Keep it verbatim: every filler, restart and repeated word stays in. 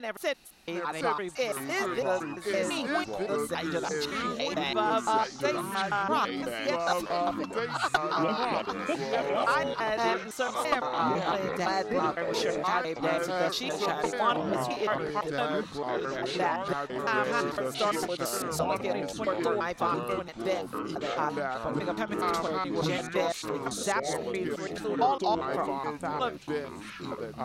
never said